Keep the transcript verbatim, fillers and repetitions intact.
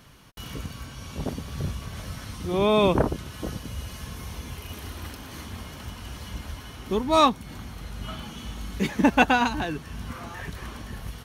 Oh. Turbo.